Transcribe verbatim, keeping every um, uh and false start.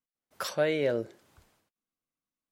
Caol